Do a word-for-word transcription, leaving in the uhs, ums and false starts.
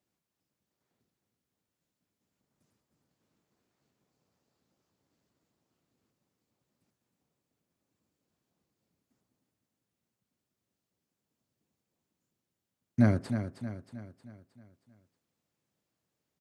Evet, evet, evet, evet, evet, evet, evet.